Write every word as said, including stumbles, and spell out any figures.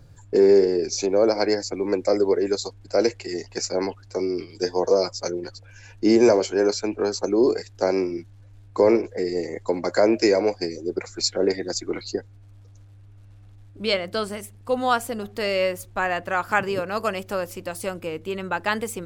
eh, sino las áreas de salud mental de por ahí los hospitales que, que sabemos que están desbordadas algunas. Y la mayoría de los centros de salud están con, eh, con vacante, digamos, de, de profesionales de la psicología. Bien, entonces, ¿cómo hacen ustedes para trabajar, digo, ¿no? con esta situación que tienen vacantes y